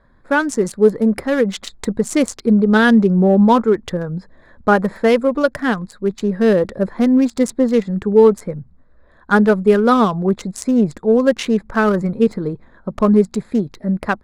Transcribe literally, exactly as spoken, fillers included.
Francis was encouraged to persist in demanding more moderate terms by the favourable accounts which he heard of Henry's disposition towards him, and of the alarm which had seized all the chief powers in Italy upon his defeat and capture.